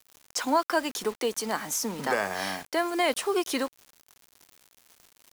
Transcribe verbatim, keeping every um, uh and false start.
정확하게 기록돼 있지는 않습니다. 네. 때문에 초기 기록